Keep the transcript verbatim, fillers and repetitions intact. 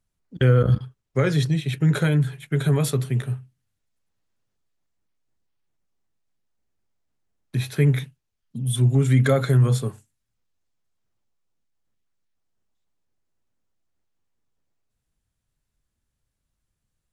Ja, weiß ich nicht. Ich bin kein, ich bin kein Wassertrinker. Ich trinke so gut wie gar kein Wasser.